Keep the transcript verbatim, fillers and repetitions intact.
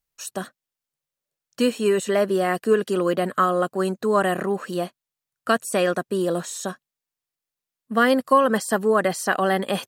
Tyhjyys leviää kylkiluiden alla kuin tuore ruhje, katseilta piilossa. Vain kolmessa vuodessa olen ehtinyt